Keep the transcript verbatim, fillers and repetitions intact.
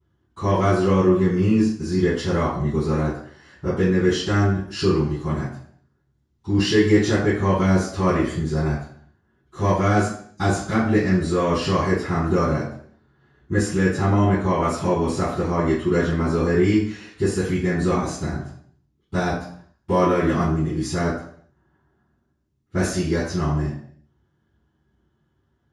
کاغذ را روی میز زیر چراغ می‌گذارد و به نوشتن شروع می‌کند. گوشه چپ کاغذ تاریخ می‌زند. کاغذ از قبل امضا شاهد هم دارد. مثل تمام کاغذها و سفته‌های تورج مظاهری که سفید امضا هستند. بعد بالای آن می‌نویسد: وصیت‌نامه.